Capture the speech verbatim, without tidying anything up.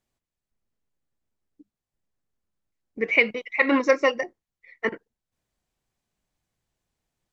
بتحبي بتحبي المسلسل ده؟ أنا...